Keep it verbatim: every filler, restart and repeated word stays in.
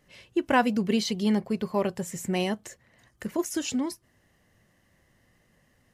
и прави добри шеги, на които хората се смеят, какво всъщност